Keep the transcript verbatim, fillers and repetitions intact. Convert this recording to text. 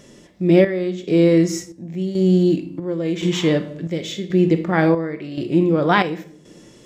Marriage is the relationship that should be the priority in your life.